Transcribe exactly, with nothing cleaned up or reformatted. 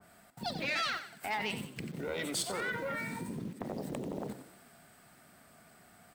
Here, Addie. You're not even started.